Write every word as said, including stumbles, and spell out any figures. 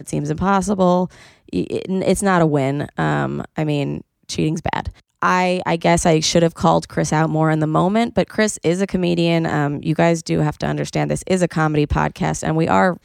it seems impossible. It, it's not a win. Um, I mean, cheating's bad. I, I guess I should have called Chris out more in the moment, but Chris is a comedian. Um, you guys do have to understand this is a comedy podcast, and we are